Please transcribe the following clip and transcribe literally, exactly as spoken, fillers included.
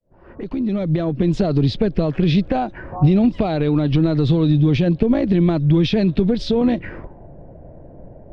E quindi noi abbiamo pensato, rispetto ad altre città, di non fare una giornata solo di duecento metri, ma duecento persone